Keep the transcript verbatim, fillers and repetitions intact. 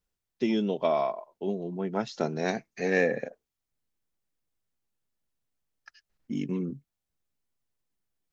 ていうのが、うん、思いましたね。ええ、いい、うん。